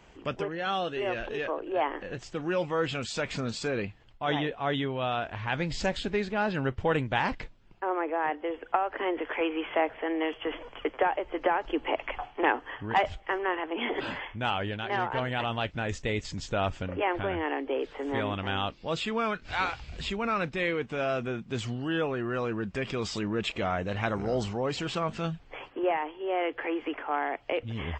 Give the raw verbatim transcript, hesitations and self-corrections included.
But the reality, uh, people, yeah, it's the real version of Sex in the City. Are right. you are you uh, having sex with these guys and reporting back? Oh my God, there's all kinds of crazy sex, and there's just it's, it's a docu-pic. No, I, I'm not having it. No, you're not. No, you're going I'm, out on like nice dates and stuff, and yeah, I'm going out on dates and feeling then, them out. Well, she went. Uh, she went on a date with uh, the, this really, really ridiculously rich guy that had a Rolls Royce or something. Yeah, he had a crazy car. It, yeah.